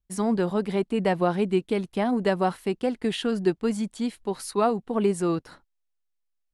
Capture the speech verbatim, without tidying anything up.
raison de regretter d'avoir aidé quelqu'un ou d'avoir fait quelque chose de positif pour soi ou pour les autres.